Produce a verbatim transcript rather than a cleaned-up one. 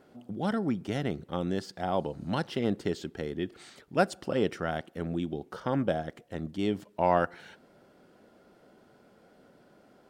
What are we getting on this album? Much anticipated. Let's play a track and we will come back and give our